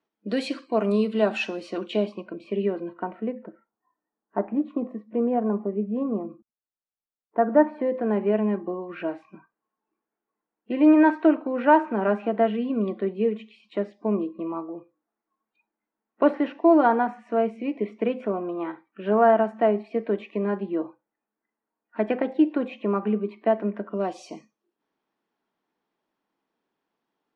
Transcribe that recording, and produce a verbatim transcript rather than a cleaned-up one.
до сих пор не являвшегося участником серьезных конфликтов, отличницы с примерным поведением, тогда все это, наверное, было ужасно. Или не настолько ужасно, раз я даже имени той девочки сейчас вспомнить не могу. После школы она со своей свитой встретила меня, желая расставить все точки над «ё». Хотя какие точки могли быть в пятом-то классе?